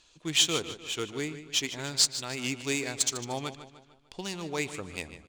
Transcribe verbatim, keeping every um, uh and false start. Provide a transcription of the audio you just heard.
We should, should we? She asked naively after a moment, pulling away from him